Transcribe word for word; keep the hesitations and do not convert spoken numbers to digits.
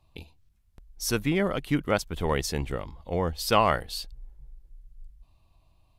Severe acute respiratory syndrome, or SARS.